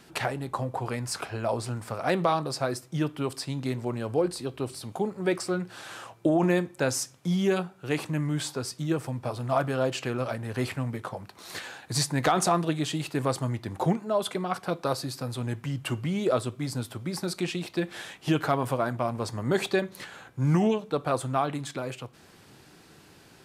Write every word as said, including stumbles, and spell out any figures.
keine Konkurrenzklauseln vereinbaren. Das heißt, ihr dürft hingehen, wo ihr wollt, ihr dürft zum Kunden wechseln, ohne dass ihr rechnen müsst, dass ihr vom Personalbereitsteller eine Rechnung bekommt. Es ist eine ganz andere Geschichte, was man mit dem Kunden ausgemacht hat. Das ist dann so eine B zwei B, also Business-to-Business-Geschichte. Hier kann man vereinbaren, was man möchte. Nur der Personaldienstleister